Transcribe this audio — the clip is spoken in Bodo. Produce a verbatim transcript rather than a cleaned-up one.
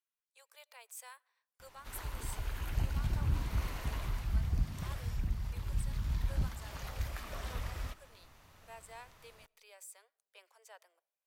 इउक्रेटाइड्सआ गोबां सानसिम गोबां दावहाफोर आरो बेफोरजों लोरबां जादोंमोन। रमानिफोरनि राजा डेमेट्रियासजों बेंखनजादोंमोन।